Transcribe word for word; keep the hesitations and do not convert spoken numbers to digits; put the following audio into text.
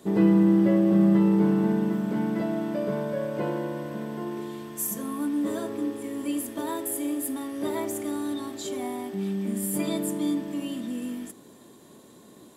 I'm looking through these boxes, my life's gone off track, 'cause it's been three years.